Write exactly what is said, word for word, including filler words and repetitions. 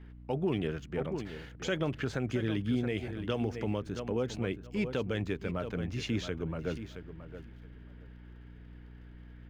Ogólnie rzecz biorąc, Ogólnie. przegląd piosenki przegląd religijnej, piosenki domów pomocy domów społecznej pomocy i to będzie tematem dzisiejszego magazynu.